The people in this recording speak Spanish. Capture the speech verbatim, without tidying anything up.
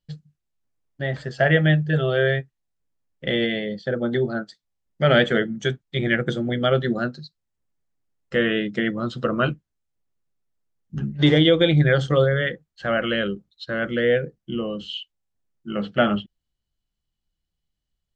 necesariamente no debe eh, ser buen dibujante. Bueno, de hecho, hay muchos ingenieros que son muy malos dibujantes, que, que dibujan súper mal. Diría yo que el ingeniero solo debe saber leer, saber leer los, los planos.